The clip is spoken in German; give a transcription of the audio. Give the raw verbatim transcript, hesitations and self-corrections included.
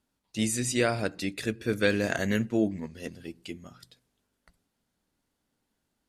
Dieses Jahr hat die Grippewelle einen Bogen um Henrik gemacht.